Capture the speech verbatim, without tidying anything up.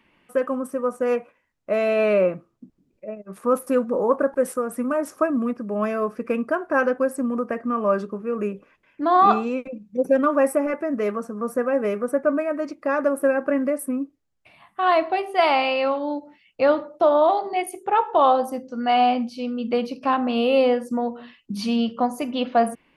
ser como se você é, é, fosse outra pessoa assim, mas foi muito bom. Eu fiquei encantada com esse mundo tecnológico, viu, Li? No, E você não vai se arrepender, você, você vai ver. Você também é dedicada, você vai aprender sim. ai, pois é, eu eu tô nesse propósito, né, de me dedicar mesmo, de conseguir fazer.